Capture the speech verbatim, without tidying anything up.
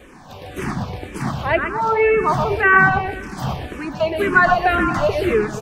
Actually, we think we might have found the issues.